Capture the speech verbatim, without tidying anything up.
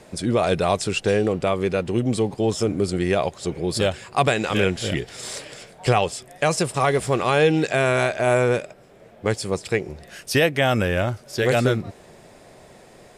uns überall darzustellen. Und da wir da drüben so groß sind, müssen wir hier auch so groß sein. Ja. Aber in anderen ja, Stil. Ja. Klaus, erste Frage von allen. Äh, äh, möchtest du was trinken? Sehr gerne, ja. Sehr möchtest gerne.